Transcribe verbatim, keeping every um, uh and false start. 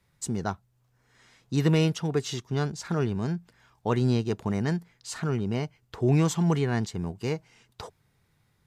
씁니다. 이듬해인 천구백칠십구 년 산울림은 어린이에게 보내는 산울림의 동요 선물이라는 제목의